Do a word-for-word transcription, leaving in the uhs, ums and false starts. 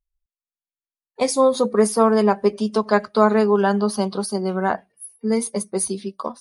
Es un supresor del apetito que actúa regulando centros cerebrales específicos.